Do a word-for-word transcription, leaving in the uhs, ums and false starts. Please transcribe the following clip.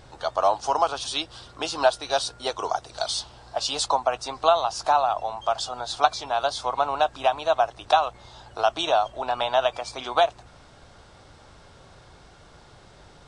que però en formes, això sí, més gimnàstiques i acrobàtiques. Així és com, per exemple, l'escala, on persones flexionades formen una piràmide vertical, la pira, una mena de castell obert.